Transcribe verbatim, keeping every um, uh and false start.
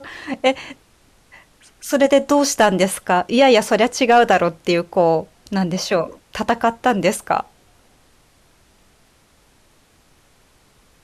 え、それでどうしたんですか？いやいや、そりゃ違うだろっていう、こう、なんでしょう。戦ったんですか？